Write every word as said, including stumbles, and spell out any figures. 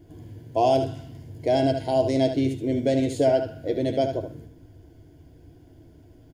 قال: كانت حاضنتي من بني سعد بن بكر